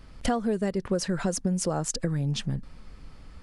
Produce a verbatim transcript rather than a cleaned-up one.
Tell her that it was her husband's last arrangement.